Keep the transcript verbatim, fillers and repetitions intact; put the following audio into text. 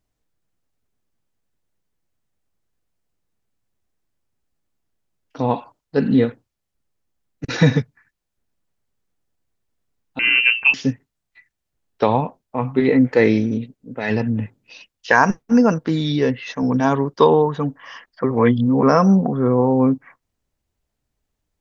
Có rất nhiều. Có One Piece anh cày vài lần này, chán cái One Piece rồi, xong rồi Naruto, xong xong rồi nhiều lắm. Ôi dồi ôi.